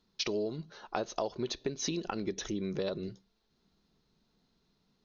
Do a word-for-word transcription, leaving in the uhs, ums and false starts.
Strom als auch mit Benzin angetrieben werden.